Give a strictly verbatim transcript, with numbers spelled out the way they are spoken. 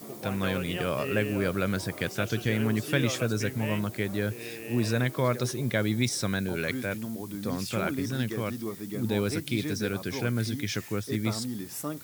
nagyon így a legújabb lemezeket. Tehát, hogyha én mondjuk fel is fedezek magamnak egy új zenekart, az inkább így visszamenőleg. Tehát találok egy zenekart, de jó, ez a kétezer-ötös lemezük, és akkor azt így vissz,